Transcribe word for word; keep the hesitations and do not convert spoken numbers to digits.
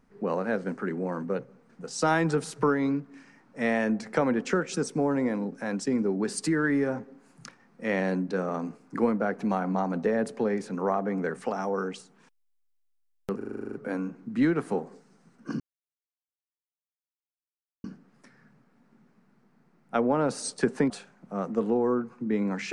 well, it has been pretty warm, but the signs of spring, and coming to church this morning and, and seeing the wisteria, and um, going back to my mom and dad's place and robbing their flowers, and beautiful. I want us to think uh, the Lord being our shepherd.